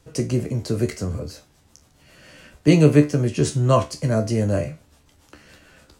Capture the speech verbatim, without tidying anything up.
to give into victimhood. Being a victim is just not in our D N A.